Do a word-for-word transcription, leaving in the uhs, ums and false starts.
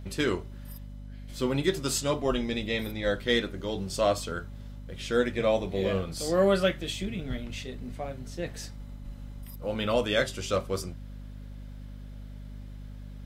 too. So when you get to the snowboarding minigame in the arcade at the Golden Saucer, make sure to get all the balloons. Yeah. So where was like the shooting range shit in five and six? Well, I mean, all the extra stuff wasn't